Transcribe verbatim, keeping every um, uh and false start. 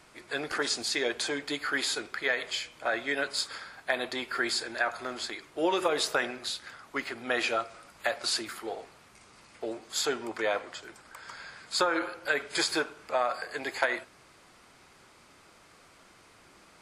increase in C O two, decrease in pH uh, units, and a decrease in alkalinity. All of those things we can measure at the seafloor, or soon we'll be able to. So uh, just to uh, indicate